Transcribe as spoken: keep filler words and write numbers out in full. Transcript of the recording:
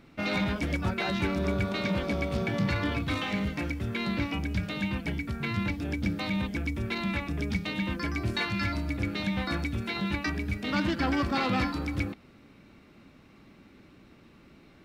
Nazi Kawu Kalaba.